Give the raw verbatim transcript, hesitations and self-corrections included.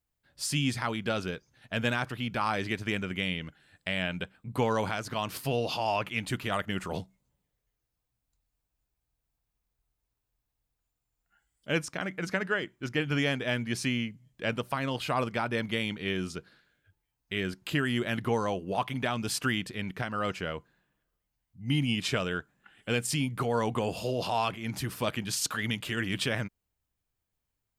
sees how he does it, and then after he dies, you get to the end of the game, and Goro has gone full hog into chaotic neutral. And it's kind of it's kind of great. Just getting to the end, and you see, and the final shot of the goddamn game is is Kiryu and Goro walking down the street in Kamurocho, meeting each other, and then seeing Goro go whole hog into fucking just screaming Kiryu-chan.